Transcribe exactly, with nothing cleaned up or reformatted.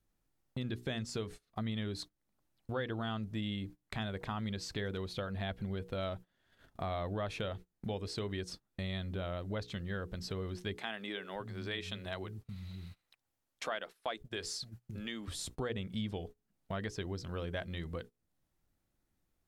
in defense of, I mean, it was right around the kind of the communist scare that was starting to happen with uh, uh, Russia, well, the Soviets and uh, Western Europe. And so it was they kind of needed an organization that would try to fight this new spreading evil. Well, I guess it wasn't really that new, but